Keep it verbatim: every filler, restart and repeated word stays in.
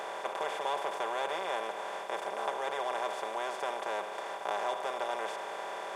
to push them off if they're ready, and if they're not ready, I want to have some wisdom to uh, help them to understand